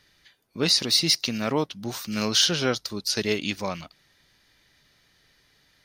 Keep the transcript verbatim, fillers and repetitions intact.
Весь російський народ був не лише жертвою царя Івана